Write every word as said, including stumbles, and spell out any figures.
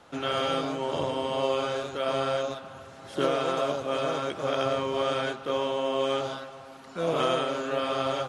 นะโมตัสสะภะคะวะโตอะระ